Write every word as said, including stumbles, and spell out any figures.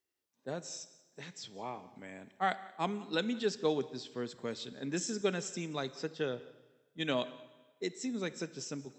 That's that's wild, man. All right, I'm. Let me just go with this first question, and this is gonna seem like such a, you know, it seems like such a simple